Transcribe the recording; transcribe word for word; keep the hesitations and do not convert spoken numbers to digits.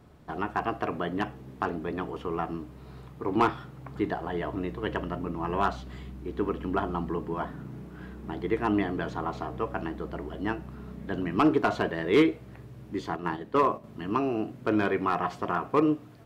Karena karena terbanyak paling banyak usulan rumah tidak layak huni itu Kecamatan Benua Lewas, itu berjumlah enam puluh buah. Nah, jadi kami ambil salah satu karena itu terbanyak, dan memang kita sadari di sana itu memang penerima rastra pun